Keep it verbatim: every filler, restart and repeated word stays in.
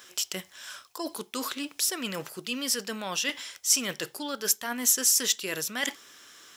Колко тухли са ми необходими, за да може синята кула да стане със същия размер,